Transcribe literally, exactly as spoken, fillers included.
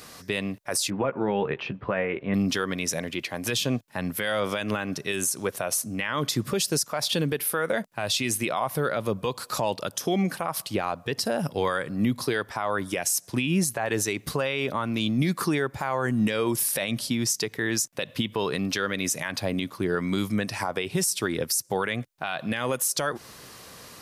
been as to what role it should play in Germany's energy transition. And Vera Wendland is with us now to push this question a bit further. Uh, she is the author of a book called Atomkraft ja bitte, or Nuclear Power Yes Please. That is a play on the nuclear power no thank you stickers that people in Germany's anti-nuclear movement have a history of sporting. Uh, now let's start